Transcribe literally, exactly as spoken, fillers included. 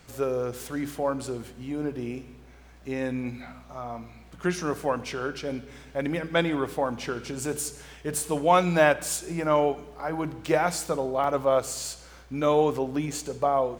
the three forms of unity in um, the Christian Reformed Church and, and many Reformed churches. It's it's the one that, you know, I would guess that a lot of us know the least about.